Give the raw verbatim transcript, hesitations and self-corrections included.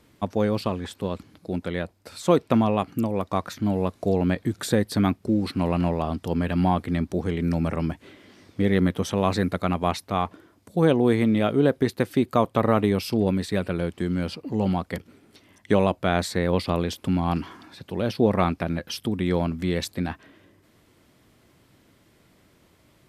Voi osallistua kuuntelijat soittamalla nolla kaksi nolla kolme yksi seitsemän kuusi nolla nolla on tuo meidän maaginen puhelinnumeromme. Mirjami tuossa lasin takana vastaa puheluihin ja yle piste fi kautta Radio Suomi. Sieltä löytyy myös lomake, jolla pääsee osallistumaan. Se tulee suoraan tänne studioon viestinä.